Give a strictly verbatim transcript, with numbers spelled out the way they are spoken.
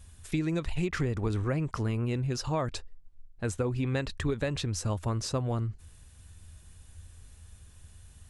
feeling of hatred was rankling in his heart, as though he meant to avenge himself on someone.